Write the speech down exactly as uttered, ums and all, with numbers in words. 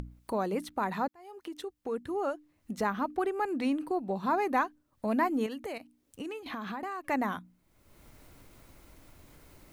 College ᱯᱟᱲᱦᱟᱣ ᱛᱟᱭᱚᱢ ᱠᱤᱪᱷᱩ ᱯᱟᱹᱴᱷᱩᱣᱟᱹ ᱡᱟᱦᱟᱸ ᱯᱚᱨᱤᱢᱟᱱ ᱨᱤᱱ ᱠᱚ ᱵᱚᱦᱟᱣ ᱮᱫᱟ ᱚᱱᱟ ᱧᱮᱞᱛᱮ ᱤᱧᱤᱧ ᱦᱟᱦᱟᱲᱟ ᱟᱠᱟᱱᱟ ᱾